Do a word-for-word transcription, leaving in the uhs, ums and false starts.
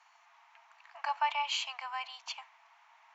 говорящий говорите